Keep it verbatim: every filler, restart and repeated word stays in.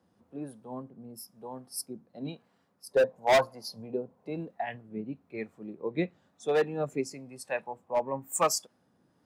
Please don't miss, don't skip any step. Watch this video till and very carefully. Okay, so when you are facing this type of problem, first